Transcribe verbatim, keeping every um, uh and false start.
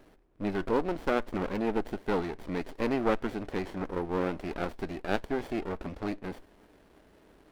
Neither Goldman Sachs nor any of its affiliates makes any representation or warranty as to the accuracy or completeness